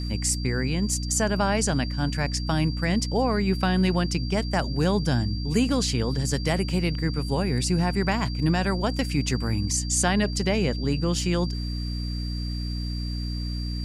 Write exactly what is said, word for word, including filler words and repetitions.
An experienced set of eyes on a contract's fine print, or you finally want to get that will done. Legal Shield has a dedicated group of lawyers who have your back, no matter what the future brings. Sign up today at Legal Shield.